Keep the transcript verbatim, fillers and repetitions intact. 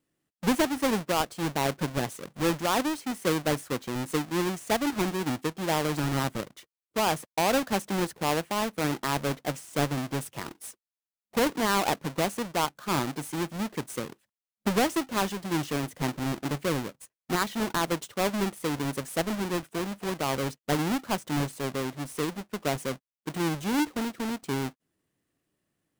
This episode is brought to you by Progressive, where drivers who save by switching save nearly seven hundred fifty dollars on average. Plus, auto customers qualify for an average of seven discounts. Quote now at progressive dot com to see if you could save. Progressive Casualty Insurance Company and Affiliates. National average twelve-month savings of seven hundred forty-four dollars by new customers surveyed who saved with Progressive between June twenty twenty-two